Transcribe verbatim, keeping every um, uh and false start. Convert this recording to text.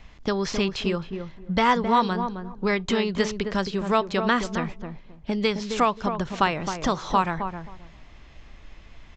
They will say to you, "Bad woman, we are doing this because you robbed your master," and then stroke up the fire still hotter.